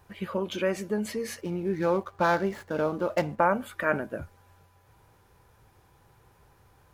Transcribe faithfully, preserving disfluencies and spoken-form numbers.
He holds residencies in New York, Paris, Toronto and Banff, Canada.